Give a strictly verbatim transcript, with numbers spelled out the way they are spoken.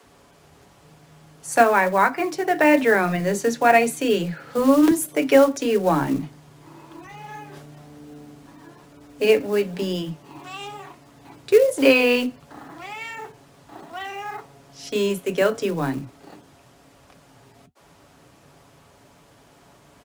So I walk into the bedroom and this is what I see. Who's the guilty one? It would be Tuesday. She's the guilty one.